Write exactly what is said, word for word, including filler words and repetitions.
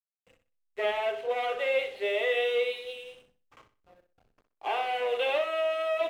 That's what they say. Although